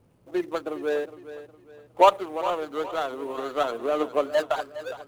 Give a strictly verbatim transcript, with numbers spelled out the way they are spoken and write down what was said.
appeal பண்றது கோர்ட்டுக்கு போனா ரெண்டு வருஷம் ஆகுது, ஒரு வருஷம் ஆகுது, அது லேட்டா